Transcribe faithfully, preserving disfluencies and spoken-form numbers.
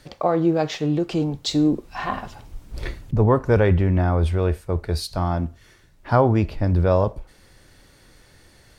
are you actually looking to have? The work that I do now is really focused on how we can develop